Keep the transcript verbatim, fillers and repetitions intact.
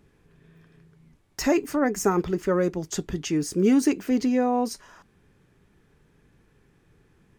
Take, for example, if you're able to produce music videos